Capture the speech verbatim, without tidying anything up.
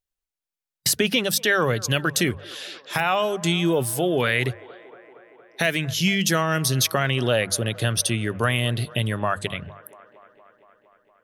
Speaking of steroids, number two, how do you avoid having huge arms and scrawny legs when it comes to your brand and your marketing?